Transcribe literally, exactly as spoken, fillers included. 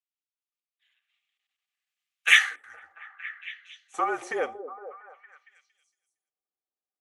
Solo el cien.